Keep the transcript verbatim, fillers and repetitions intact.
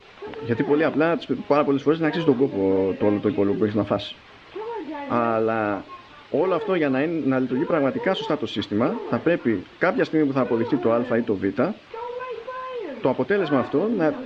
Γιατί πολύ απλά, πάρα πολλές φορές δεν αξίζει τον κόπο το όλο το υπόλοιπο που έχεις να φας. Αλλά όλο αυτό για να, είναι, να λειτουργεί πραγματικά σωστά το σύστημα, θα πρέπει κάποια στιγμή που θα αποδειχτεί το α ή το β, το αποτέλεσμα αυτό να